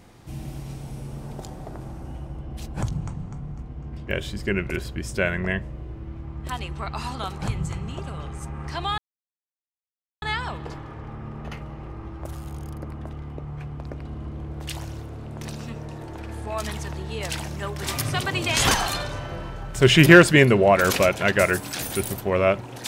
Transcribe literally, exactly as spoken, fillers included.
Yeah, she's gonna just be standing there. Honey, we're all on pins and needles. Come on out. Performance of the year. Nobody. Somebody down. So she hears me in the water, but I got her just before that.